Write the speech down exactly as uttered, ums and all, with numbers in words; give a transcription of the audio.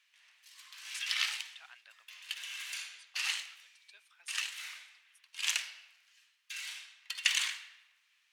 Unter anderem durch eine großes ausgeschrittete Phrasierung auf dem Instrument.